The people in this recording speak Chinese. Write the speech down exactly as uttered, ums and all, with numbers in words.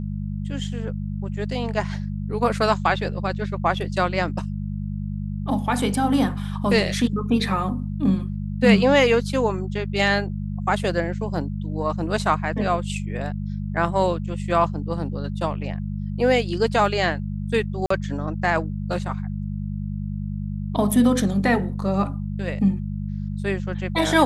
就是我觉得应该，如果说到滑雪的话，就是滑雪教练吧。哦，滑雪教练，哦，也对是一个非常，嗯对，因嗯，为尤其我们这边滑雪的人数很多，很多小孩子要对，学，然后就需要很多很多的教练，因为一个教练最多只能带五个小孩。哦，最多只能带五个，对，嗯，所以说这边。但是